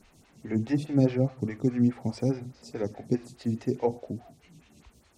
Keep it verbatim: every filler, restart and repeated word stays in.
Le défi majeur pour l'économie française, c'est la compétitivité hors coût.